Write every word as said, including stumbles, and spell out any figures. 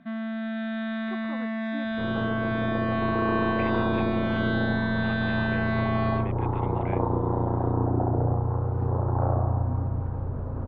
스토커가 침입했다.